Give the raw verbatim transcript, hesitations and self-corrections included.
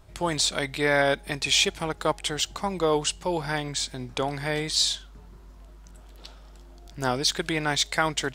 Points I get anti-ship helicopters, Kongos, Pohangs and Donghaes. Now this could be a nice counter